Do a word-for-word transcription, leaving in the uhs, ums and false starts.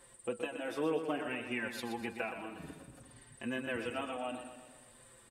But then there's a little plant right here, so we'll get that one. And then there's another one